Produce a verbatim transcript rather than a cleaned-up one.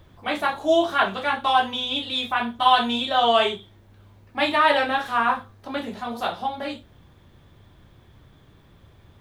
ไม่สักครู่ค่ะต้องการตอนนี้รีฟันตอนนี้เลยไม่ได้แล้วนะคะทำไมถึงทำความสะอาดห้องได้